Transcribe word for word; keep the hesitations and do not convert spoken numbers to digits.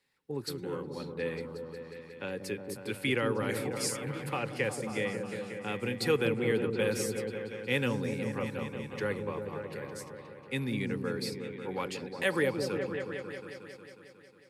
We'll explore one day uh, to, to defeat our rivals in the podcasting game. Uh, but until then, we are the best and only improv Dragon Ball podcast in the universe. We're watching every episode.